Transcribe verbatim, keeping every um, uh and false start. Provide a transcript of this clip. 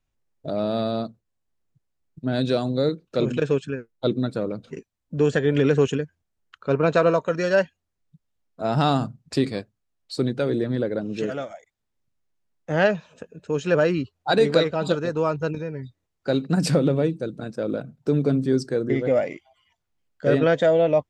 आ, मैं जाऊंगा सोच ले, कल्पना। सोच ले। कल्पना चावला। दो सेकंड ले ले, सोच ले। कल्पना चावला लॉक कर दिया जाए? आ, हाँ ठीक है। सुनीता विलियम ही लग रहा है मुझे। चलो भाई। है। सोच ले भाई। अरे एक बार एक कल्पना आंसर दे, चावला। दो आंसर नहीं देने। कल्पना चावला भाई, कल्पना चावला। तुम कंफ्यूज कर दी ठीक भाई। है भाई। कहीं कल्पना चावला लॉक